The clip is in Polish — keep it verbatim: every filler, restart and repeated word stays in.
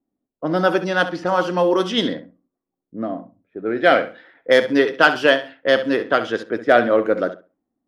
Ona nawet nie napisała, że ma urodziny. No, się dowiedziałem. Także, także specjalnie Olga dla